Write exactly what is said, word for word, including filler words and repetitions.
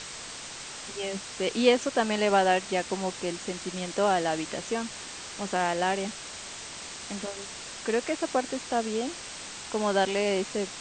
Y, este, y eso también le va a dar ya como que el sentimiento a la habitación, o sea, al área. Entonces, creo que esa parte está bien, como darle ese